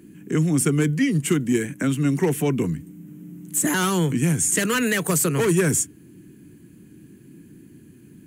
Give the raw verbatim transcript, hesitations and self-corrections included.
ehun se me di ntwo de enso me nkrofo do me sao yes se no na ekoso no oh yes